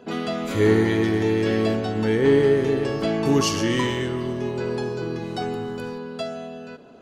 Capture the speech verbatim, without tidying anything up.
Quem me fugiu